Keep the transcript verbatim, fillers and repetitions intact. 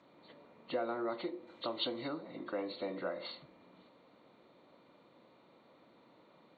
Jalan Rakit, Thomson Hill and Grandstand Drive.